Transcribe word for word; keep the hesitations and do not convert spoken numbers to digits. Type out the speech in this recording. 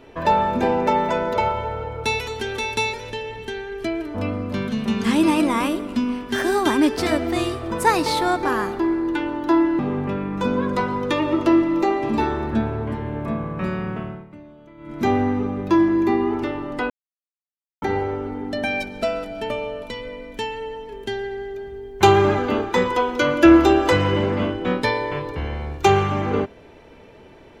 来来来，喝完了这杯再说吧。